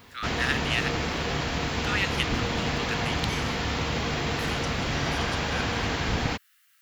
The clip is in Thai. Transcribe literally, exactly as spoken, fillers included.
ก่อนหน้านี้ก็ยังเห็นทำตัวปกติดี